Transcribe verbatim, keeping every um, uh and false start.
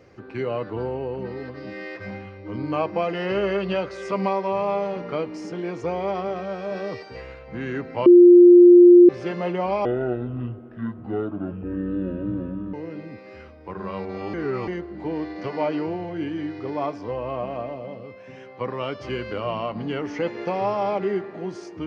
Яркий огонь, на поленях смола, как слеза, и по земля проводку твою и глаза. Про тебя мне шептали кусты.